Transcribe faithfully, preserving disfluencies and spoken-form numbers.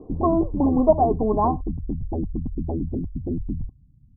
มึงมึงมึงต้องไปกูนะ